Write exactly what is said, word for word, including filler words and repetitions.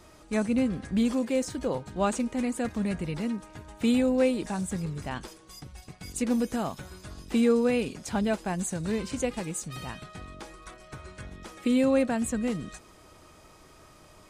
여기는 미국의 수도 워싱턴에서 보내드리는 브이오에이 방송입니다. 지금부터 브이오에이 저녁 방송을 시작하겠습니다. 브이오에이 방송은